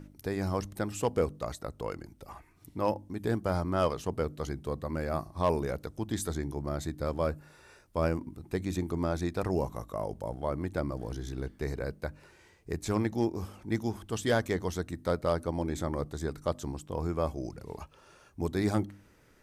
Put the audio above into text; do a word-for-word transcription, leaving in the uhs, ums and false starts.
teidän olisi pitänyt sopeuttaa sitä toimintaa. No, mitenpähän mä sopeuttaisin tuota meidän hallia, että kutistasinko mä sitä vai, vai tekisinkö mä siitä ruokakaupan vai mitä mä voisin sille tehdä, että että se on niin kuin, niin kuin tuossa jääkiekossakin taitaa aika moni sanoa, että sieltä katsomusta on hyvä huudella. Mutta ihan